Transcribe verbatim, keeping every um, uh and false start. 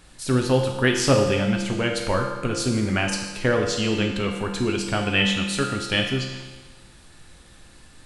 It's the result of great subtlety on Mister Wegg's part, but assuming the mask of careless yielding to a fortuitous combination of circumstances,